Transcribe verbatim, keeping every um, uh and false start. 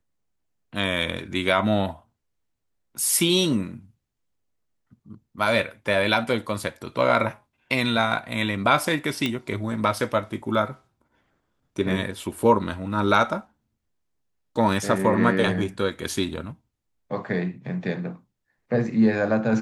eh, digamos, sin... A ver, te adelanto el concepto. Tú agarras en la, en el envase del quesillo, que es un envase particular, Mm, tiene su forma, es una lata con esa forma que has eh, visto del quesillo, ¿no? ok, entiendo. Pues, y esa lata es